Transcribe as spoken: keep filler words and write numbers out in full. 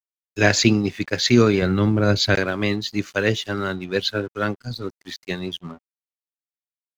La significació i el nombre dels sagraments difereixen en diverses branques del cristianisme.